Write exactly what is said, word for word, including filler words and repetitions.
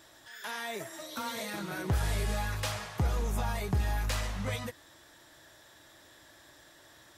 I, I am a rider, provider, bring the